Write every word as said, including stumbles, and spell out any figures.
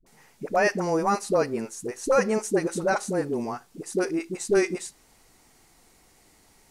И поэтому Иван сто одиннадцатый. сто одиннадцатая Государственная Дума. Исто... Исто... Исто...